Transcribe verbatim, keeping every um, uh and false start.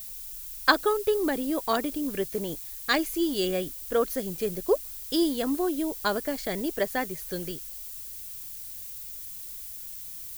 Accounting మరియు auditing వృత్తిని ICAI ప్రోత్సహించేందుకు ఈ ఎంఒయు అవకాశాన్ని ప్రసాదిస్తుంది.